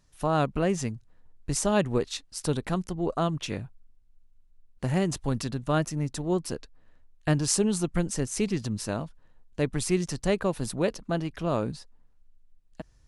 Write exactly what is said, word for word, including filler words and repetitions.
fire blazing, beside which stood a comfortable armchair. The hands pointed invitingly towards it, and as soon as the prince had seated himself, they proceeded to take off his wet, muddy clothes